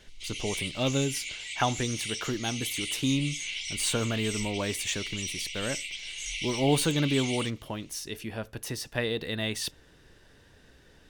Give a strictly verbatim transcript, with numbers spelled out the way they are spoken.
supporting others, helping to recruit members to your team, and so many other more ways to show community spirit. We're also going to be awarding points if you have participated in a